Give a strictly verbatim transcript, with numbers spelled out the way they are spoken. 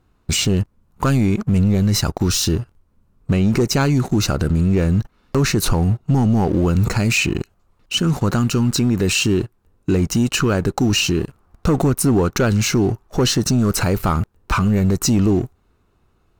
是关于名人的小故事。每一个家喻户晓的名人都是从默默无闻开始，生活当中经历的事累积出来的故事，透过自我传述或是经由采访旁人的记录，